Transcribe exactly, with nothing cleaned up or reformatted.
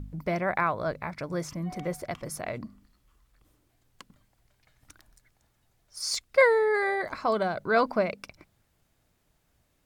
better outlook after listening to this episode. Skirt! Hold up, real quick.